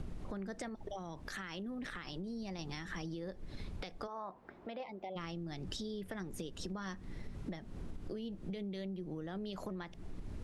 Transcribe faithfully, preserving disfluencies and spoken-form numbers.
คนก็จะมาหลอกขายนู่นขายนี่อะไรเงี้ยค่ะเยอะแต่ก็ไม่ได้อันตรายเหมือนที่ฝรั่งเศสที่ว่าแบบอุ้ยเดินเดินอยู่แล้วมีคนมา